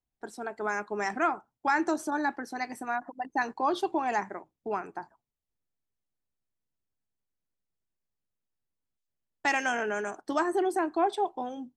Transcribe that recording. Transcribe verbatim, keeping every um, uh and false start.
personas que van a comer arroz. ¿Cuántos son las personas que se van a comer sancocho con el arroz? ¿Cuántas? Pero no, no, no, no. ¿Tú vas a hacer un sancocho o un